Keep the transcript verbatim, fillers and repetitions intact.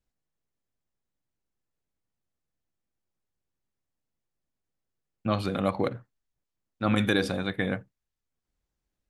No sé, no lo jugué. No me interesa esa que era.